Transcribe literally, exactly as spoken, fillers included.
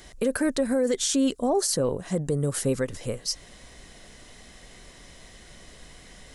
it occurred to her that she also had been no favorite of his.